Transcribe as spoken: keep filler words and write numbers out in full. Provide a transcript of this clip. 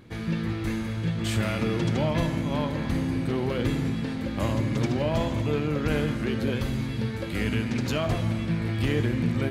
Try to walk away on the water every day, getting dark, getting late.